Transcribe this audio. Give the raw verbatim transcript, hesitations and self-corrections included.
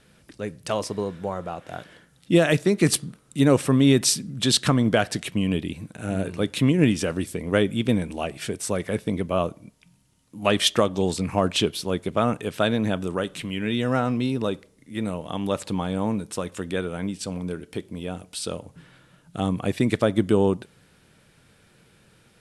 Like, tell us a little more about that. Yeah, I think it's, you know, for me, it's just coming back to community. Uh, mm-hmm. Like, community is everything, right? Even in life, it's like I think about life struggles and hardships. Like, if I don't, if I didn't have the right community around me, like, you know, I'm left to my own. It's like, forget it. I need someone there to pick me up. So, um, I think if I could build